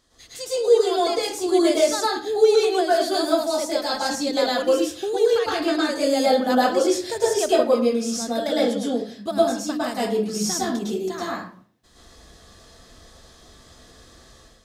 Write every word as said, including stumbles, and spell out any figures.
Si vous montez, si vous descendez, oui, nous besoin de renforcer la capacité de la police, oui, pas de matériel pour la police. Tandis que le Premier ministre, le jour, bandit pas de police, ça qui est l'État.